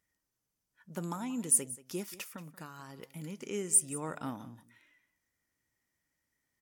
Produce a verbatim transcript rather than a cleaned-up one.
The mind is a gift from God, and it is your own.